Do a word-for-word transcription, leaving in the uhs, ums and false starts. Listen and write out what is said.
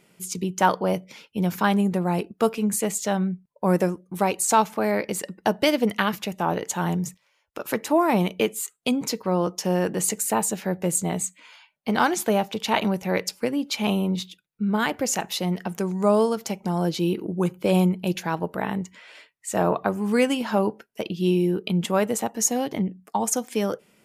to be dealt with. You know, finding the right booking system or the right software is a bit of an afterthought at times. But for Torin, it's integral to the success of her business. And honestly, after chatting with her, it's really changed my perception of the role of technology within a travel brand. So I really hope that you enjoy this episode and also feel